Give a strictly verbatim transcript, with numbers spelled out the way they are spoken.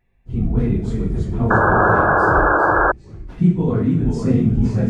He waves with his powerful hands. People are even saying he has